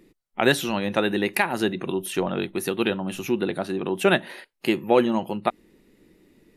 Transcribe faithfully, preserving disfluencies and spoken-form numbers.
Adesso sono diventate delle case di produzione, perché questi autori hanno messo su delle case di produzione che vogliono contare